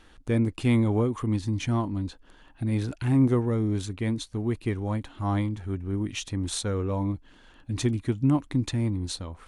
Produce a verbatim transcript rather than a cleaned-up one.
Then the king awoke from his enchantment, and his anger rose against the wicked white hind who had bewitched him so long, until he could not contain himself.